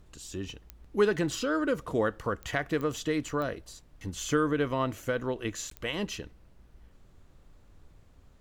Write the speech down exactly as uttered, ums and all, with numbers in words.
decision. With a conservative court protective of states' rights, conservative on federal expansion,